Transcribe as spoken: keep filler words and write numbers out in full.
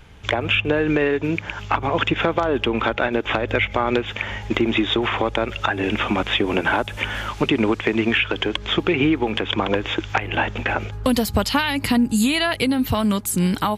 Ganz schnell melden, aber auch die Verwaltung hat eine Zeitersparnis, indem sie sofort dann alle Informationen hat und die notwendigen Schritte zur Behebung des Mangels einleiten kann. Und das Portal kann jeder N M V nutzen, auch